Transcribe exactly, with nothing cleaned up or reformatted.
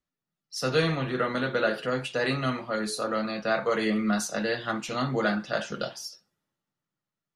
صدای مدیرعامل بلکراک در این نامه‌های سالانه درباره این مسئله همچنان بلندتر شده است.